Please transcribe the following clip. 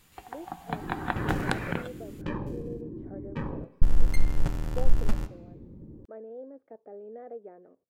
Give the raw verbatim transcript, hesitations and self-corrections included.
This book is accompanied by community charter medals. Welcome everyone. My name is Catalina Arellano,